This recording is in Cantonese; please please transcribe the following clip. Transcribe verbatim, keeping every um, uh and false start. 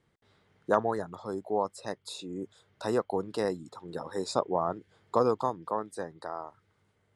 有無人去過赤柱體育館嘅兒童遊戲室玩？嗰度乾唔乾淨㗎？